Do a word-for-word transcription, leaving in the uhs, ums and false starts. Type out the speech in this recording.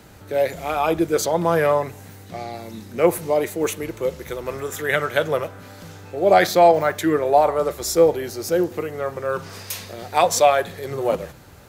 Okay, I, I did this on my own. Um, nobody forced me to put because I'm under the three hundred head limit. But what I saw when I toured a lot of other facilities is they were putting their manure uh, outside into the weather.